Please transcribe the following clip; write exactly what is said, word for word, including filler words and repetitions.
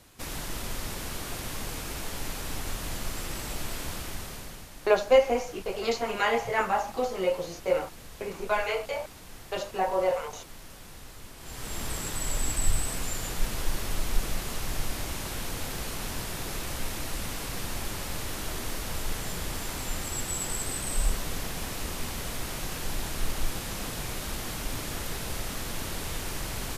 Los peces y pequeños animales eran básicos en el ecosistema, principalmente los placodermos.